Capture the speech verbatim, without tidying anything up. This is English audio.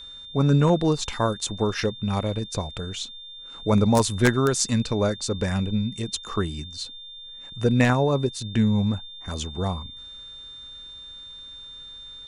When the noblest hearts worship not at its altars, when the most vigorous intellects abandon its creeds, the knell of its doom has rung.